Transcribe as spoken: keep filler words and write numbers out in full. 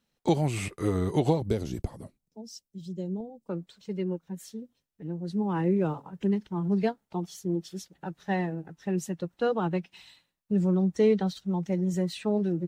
Orange, euh, Aurore Berger, pardon. La France, évidemment, comme toutes les démocraties, malheureusement, a eu à connaître un regain d'antisémitisme après, euh, après le sept octobre, avec une volonté d'instrumentalisation de, de